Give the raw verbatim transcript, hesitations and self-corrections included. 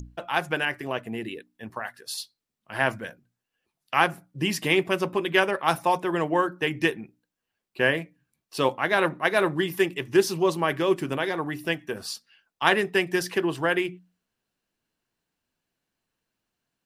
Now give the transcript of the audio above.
I've been acting like an idiot in practice. I have been. I've these game plans I'm putting together, I thought they were going to work. They didn't. Okay? So I got to I got to rethink. If this was my go-to, then I got to rethink this. I didn't think this kid was ready.